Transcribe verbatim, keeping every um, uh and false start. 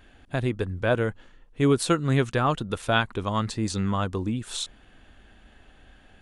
Had he been better, he would certainly have doubted the fact of Auntie's and my beliefs.